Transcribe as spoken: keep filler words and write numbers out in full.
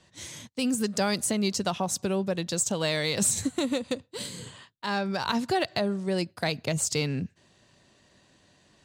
things that don't send you to the hospital but are just hilarious. um, I've got a really great guest in.